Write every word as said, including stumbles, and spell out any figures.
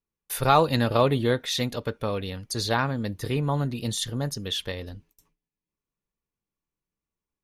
Vrouw in een rode jurk zingt op het podium, tezamen met drie mannen die instrumenten bespelen.